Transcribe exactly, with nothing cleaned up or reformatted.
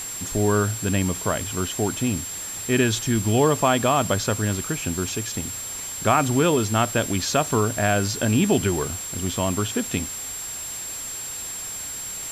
for the name of Christ, verse fourteen. It is to glorify God by suffering as a Christian, verse sixteen. God's will is not that we suffer as an evildoer, as we saw in verse fifteen.